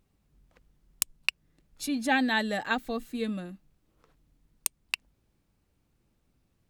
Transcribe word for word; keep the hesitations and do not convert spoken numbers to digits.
Tsi dzana le afɔfie me.